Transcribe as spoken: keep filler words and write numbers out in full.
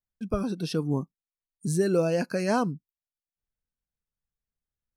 של פרשת השבוע. זה לא היה קיים.